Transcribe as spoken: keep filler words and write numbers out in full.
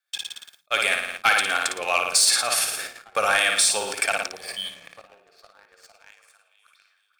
Again, I do not do a lot of this stuff, but I am slowly kind of